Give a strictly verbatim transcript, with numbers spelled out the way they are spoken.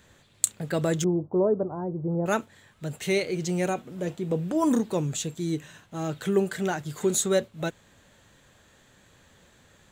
Angka baju kloy ban ai jingerap ban the jingerap daki babun rukom shaki klung khna ki khun swet ban